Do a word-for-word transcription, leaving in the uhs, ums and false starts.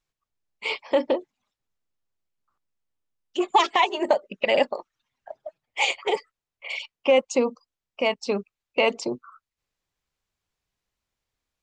Ay, no te creo. Ketchup, ketchup, ketchup.